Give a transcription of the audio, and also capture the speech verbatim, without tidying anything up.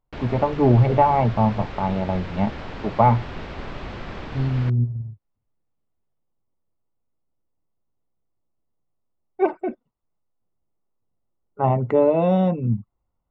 คุณจะต้องดูให้ได้ตอนต่อไปอะไรอย่างเงี้ยถูกป่ะอืมนานเกิน